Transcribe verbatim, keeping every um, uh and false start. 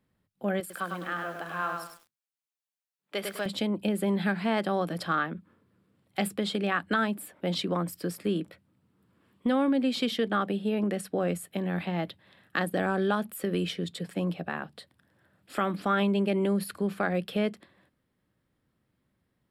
or is coming out of the house. This question is in her head all the time, especially at nights when she wants to sleep. Normally, she should not be hearing this voice in her head, as there are lots of issues to think about, from finding a new school for her kid